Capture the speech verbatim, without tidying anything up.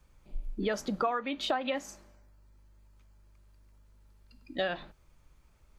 Just garbage, I guess. Uh.